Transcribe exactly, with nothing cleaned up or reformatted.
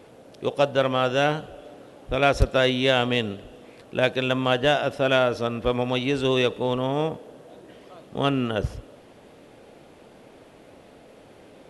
يقدر ماذا ثلاثة أيام لكن لما جاء ثلاثا فمميزه يكون مؤنث.